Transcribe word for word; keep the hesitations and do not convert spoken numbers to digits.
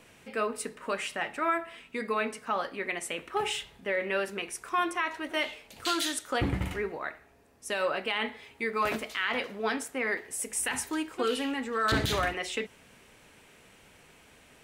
Go to push that drawer, you're going to call it, you're gonna say push, their nose makes contact with it, closes, click, reward. So again, you're going to add it once they're successfully closing the drawer or door, and this should